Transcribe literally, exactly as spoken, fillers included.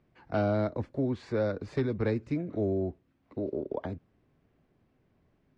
Uh, of course, uh, celebrating or, or, or